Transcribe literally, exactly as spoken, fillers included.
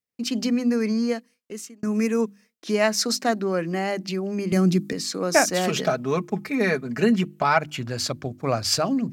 a gente diminuiria esse número que é assustador, né? De um milhão de pessoas É cegas. assustador porque grande parte dessa população não